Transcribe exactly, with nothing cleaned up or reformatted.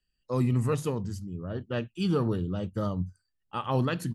or Universal or Disney, right? Like either way, like um, I, I would like to